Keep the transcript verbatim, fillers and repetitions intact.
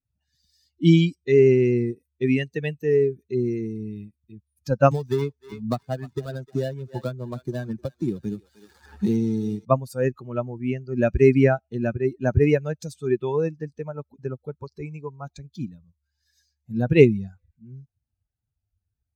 Y eh, evidentemente eh, tratamos de bajar el tema de la ansiedad y enfocarnos más que nada en el partido, pero eh, vamos a ver cómo lo vamos viendo en la previa, en la, pre, la previa nuestra, sobre todo del, del tema de los, de los cuerpos técnicos, más tranquila, ¿no? En la previa. ¿Mm?